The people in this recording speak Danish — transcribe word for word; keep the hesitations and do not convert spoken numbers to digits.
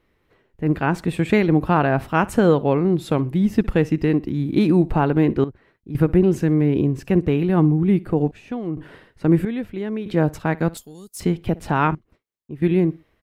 Den græske socialdemokrat er frataget rollen som vicepræsident i E U-parlamentet i forbindelse med en skandale om mulig korruption, som ifølge flere medier trækker tråde til Katar. Ifølge en